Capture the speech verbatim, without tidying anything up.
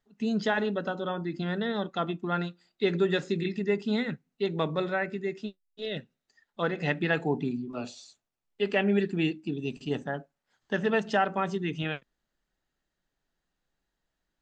तीन चार ही बता तो रहा हूँ देखी मैंने, और काफी पुरानी। एक दो जस्सी गिल की देखी है, एक बब्बल राय की देखी है, और एक हैप्पी राय कोटी की, बस। एक एमी विर्क भी की भी देखी है शायद। तो ऐसे बस चार पांच ही देखी है।